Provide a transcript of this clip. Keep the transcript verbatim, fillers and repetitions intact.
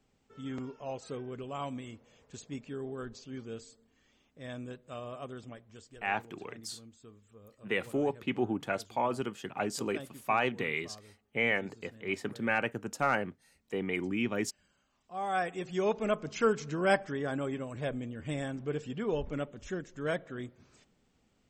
you also would allow me to speak your words through this, and that uh, others might just get afterwards. A glimpse of, uh, of Therefore, people who test positive should isolate so for five days, and if asymptomatic at the time, they may leave isolation. All right, if you open up a church directory, I know you don't have them in your hands, but if you do open up a church directory,